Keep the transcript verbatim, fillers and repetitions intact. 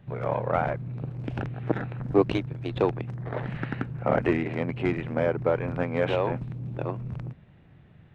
We're all right. We'll keep him, he told me. All right, did he indicate he's mad about anything yesterday? No, no.